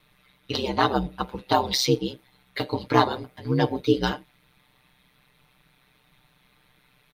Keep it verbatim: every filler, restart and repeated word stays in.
I li anàvem a portar un C D que compràvem en una botiga.